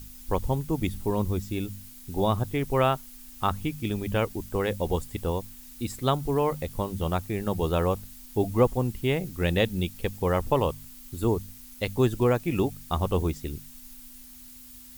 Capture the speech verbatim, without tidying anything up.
প্ৰথমটো বিস্ফোৰণ হৈছিল গুৱাহাটীৰ পৰা আশী কিলোমিটাৰ উত্তৰে অৱস্থিত ইছলামপুৰৰ এখন জনাকীৰ্ণ বজাৰত উগ্ৰপন্থীয়ে গ্ৰেনেড নিক্ষেপ কৰাৰ ফলত, য'ত একৈশ গৰাকী লোক আহত হৈছিল।